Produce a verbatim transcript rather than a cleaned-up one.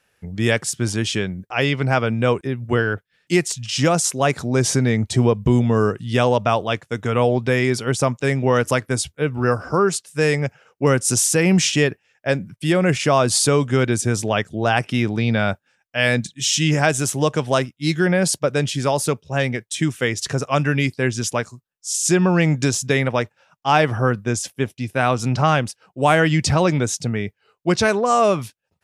the exposition. I even have a note where it's just like listening to a boomer yell about like the good old days or something, where it's like this rehearsed thing where it's the same shit. And Fiona Shaw is so good as his like lackey Lena. And she has this look of like eagerness, but then she's also playing it two-faced because underneath there's this like simmering disdain of like, I've heard this fifty thousand times. Why are you telling this to me? Which I love.